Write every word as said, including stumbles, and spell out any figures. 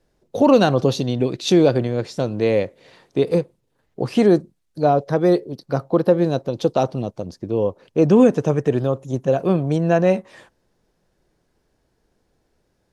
コロナの年にろ中学入学したんで、で、え、お昼が食べ、学校で食べるようになったのちょっと後になったんですけど、え、どうやって食べてるのって聞いたら、うん、みんなね、